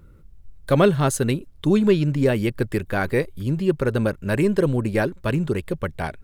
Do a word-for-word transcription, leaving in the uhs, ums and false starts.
கமல்ஹாசனை தூய்மை இந்தியா இயக்கத்திற்காக இந்தியப் பிரதமர் நரேந்திர மோடியால் பரிந்துரைக்கப்பட்டார்.